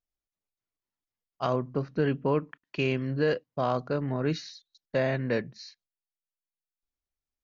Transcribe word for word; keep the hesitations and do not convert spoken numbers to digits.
Out of the report came the Parker-Morris standards.